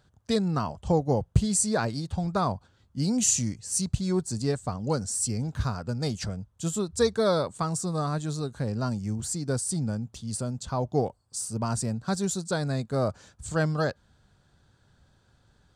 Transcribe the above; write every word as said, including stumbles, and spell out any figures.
电脑透过 P C I E 通道允许 C P U 直接访问显卡的内存，就是这个方式呢，它就是可以让游戏的性能提升超过 百分之十， 它就是在那个 frame rate